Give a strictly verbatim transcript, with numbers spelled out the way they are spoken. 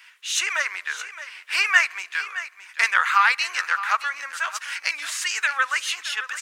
She made me do it. He made me do it. And they're hiding and they're covering themselves. And you see their relationship is